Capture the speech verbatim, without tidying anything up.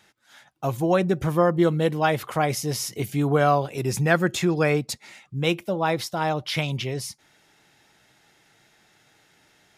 Avoid the proverbial midlife crisis, if you will. It is never too late. Make the lifestyle changes.